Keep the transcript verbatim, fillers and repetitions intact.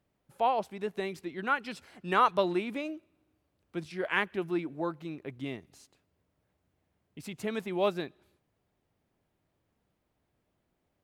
false be the things that you're not just not believing, but that you're actively working against. You see, Timothy wasn't